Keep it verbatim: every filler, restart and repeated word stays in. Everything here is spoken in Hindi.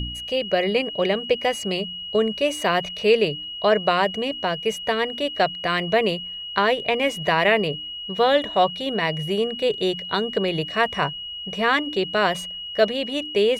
के बर्लिन ओलंपिकस में उनके साथ खेले और बाद में पाकिस्तान के कप्तान बने, आई एन एस दारा ने, वर्ल्ड हॉकी मैगज़ीन के एक अंक में लिखा था, ध्यान के पास, कभी भी तेज़